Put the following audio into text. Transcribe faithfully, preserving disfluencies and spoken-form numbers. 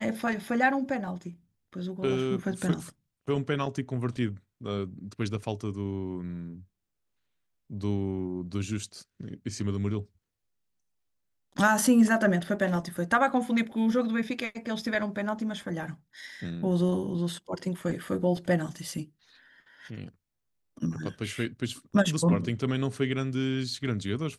É, falha- falharam um penalti. Pois o gol acho que não Uh, foi de foi, penalti. foi um penalti convertido, uh, depois da falta do, do, do Justo em cima do Murilo. Ah, sim, exatamente, foi penalti. Foi. Estava a confundir porque o jogo do Benfica é que eles tiveram um penalti, mas falharam. Hum, O do, o do Sporting foi, foi gol de penalti, sim. yeah. Epá, depois foi, depois, Mas do bom. Sporting também não foi grandes, grandes jogadores.